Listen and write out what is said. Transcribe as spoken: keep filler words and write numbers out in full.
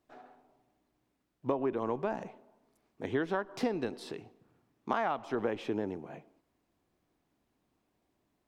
but we don't obey. Now here's our tendency, my observation anyway.